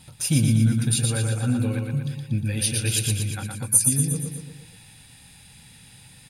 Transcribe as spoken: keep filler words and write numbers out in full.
die möglicherweise andeuten, in welche Richtung die Antwort zielen wird?